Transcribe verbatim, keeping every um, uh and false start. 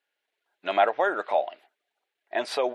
no matter where you're calling. And so